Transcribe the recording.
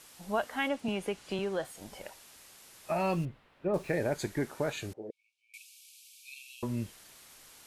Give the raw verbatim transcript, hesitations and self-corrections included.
What kind of music do you listen to? Um, okay, that's a good question. Um,